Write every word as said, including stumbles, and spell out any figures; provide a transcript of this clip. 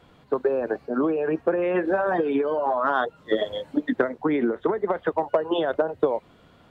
bene, lui è in ripresa e io anche, quindi tranquillo. Se vuoi ti faccio compagnia, tanto